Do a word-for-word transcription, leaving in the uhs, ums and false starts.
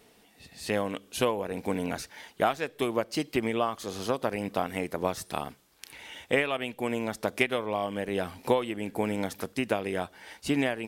se on Soarin kuningas, ja asettuivat Sittimin laaksossa sotarintaan heitä vastaan. Eelavin kuningasta Kedorlaomeria, Koojivin kuningasta Titalia, Sinearin